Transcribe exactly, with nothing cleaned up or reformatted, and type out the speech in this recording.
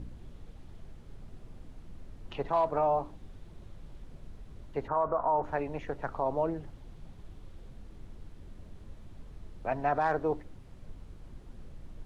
کتاب را کتاب آفرینش و تکامل و نبرد و